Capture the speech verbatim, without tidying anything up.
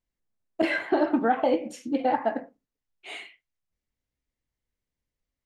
Right, yeah.